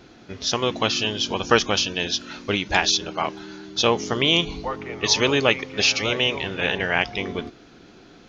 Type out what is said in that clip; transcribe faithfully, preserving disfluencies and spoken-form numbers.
Some of the questions, well, the first question is, what are you passionate about? So for me, it's really like the streaming and the interacting with